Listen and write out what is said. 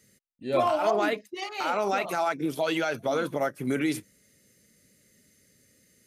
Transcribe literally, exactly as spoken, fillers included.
Yeah, bro, I don't like. Shit. I don't like how I can call you guys brothers, but our communities